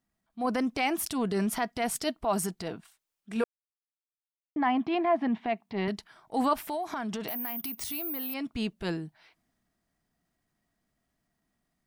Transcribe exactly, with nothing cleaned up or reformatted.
More than ten students had tested positive. COVID nineteen has infected over four hundred ninety-three million people.